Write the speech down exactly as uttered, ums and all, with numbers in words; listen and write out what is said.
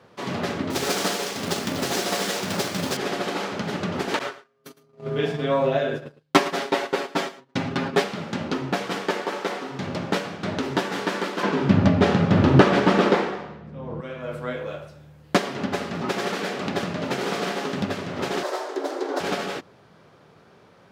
So basically all that is. So right, left, right, left.